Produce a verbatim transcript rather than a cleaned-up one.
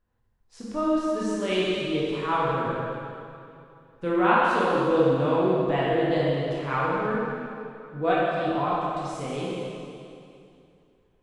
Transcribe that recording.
Suppose the slave to be a cowherd. The rhapsode will know better than the cowherd what he ought to say.